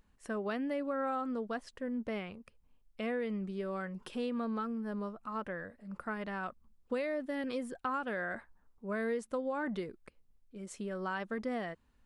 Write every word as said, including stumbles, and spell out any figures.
So when they were on the western bank, Erinbjorn came among them of Otter and cried out, "Where then is Otter? Where is the Warduke? Is he alive or dead?"